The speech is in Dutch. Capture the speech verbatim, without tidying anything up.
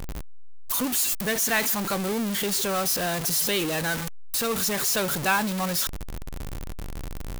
groepswedstrijd van Kameroen gisteren was uh, te spelen. Nou, zo gezegd, zo gedaan. Die man is